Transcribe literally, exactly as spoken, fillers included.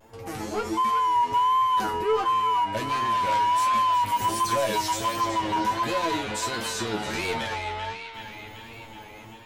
Они ругаются, ругаются, ругаются все время.